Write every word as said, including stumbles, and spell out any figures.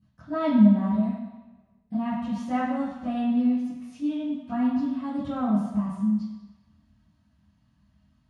climbed the ladder, and after several failures succeeded in finding how the door was fastened.